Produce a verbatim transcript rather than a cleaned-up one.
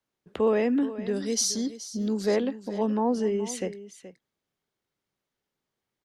Poèmes, de récits, nouvelles, romans et essais.